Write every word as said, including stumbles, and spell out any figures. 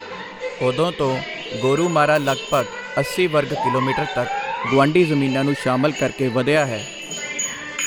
ਉਦੋਂ ਤੋਂ ਗੋਰੂਮਾਰਾ ਲਗਭਗ ਅੱਸੀ ਵਰਗ ਕਿਲੋਮੀਟਰ ਤੱਕ ਗੁਆਂਢੀ ਜ਼ਮੀਨਾਂ ਨੂੰ ਸ਼ਾਮਲ ਕਰਕੇ ਵਧਿਆ ਹੈ।